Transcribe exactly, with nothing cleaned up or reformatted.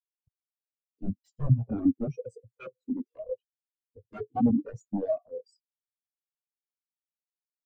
Die Bistro hatte den Fisch als Erfolg zugetraut, doch bleibt nur die ersten Jahre aus.